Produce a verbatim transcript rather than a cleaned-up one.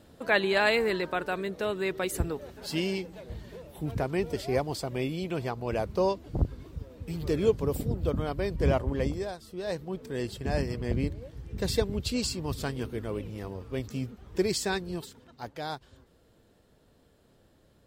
Localidades del departamento de Paysandú. Sí, justamente llegamos a Merinos y a Morató, interior profundo nuevamente, la ruralidad, ciudades muy tradicionales de Mebir, que hacía muchísimos años que no veníamos, veintitrés años acá